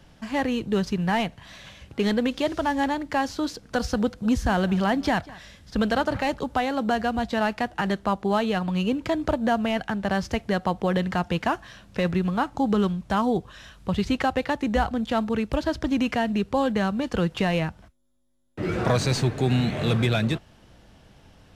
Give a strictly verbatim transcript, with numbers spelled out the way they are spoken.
Heri Dosinain. Dengan demikian penanganan kasus tersebut bisa lebih lancar. Sementara terkait upaya lembaga masyarakat adat Papua yang menginginkan perdamaian antara Sekda Papua dan K P K, Febri mengaku belum tahu. Posisi K P K tidak mencampuri proses penyidikan di Polda Metro Jaya. Proses hukum lebih lanjut